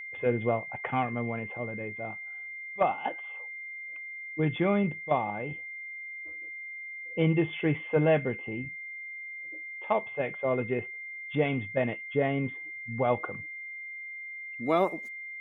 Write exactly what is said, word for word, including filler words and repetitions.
episode as well. I can't remember when his holidays are. But we're joined by industry celebrity, top sexologist, James Bennett. James, welcome. Well,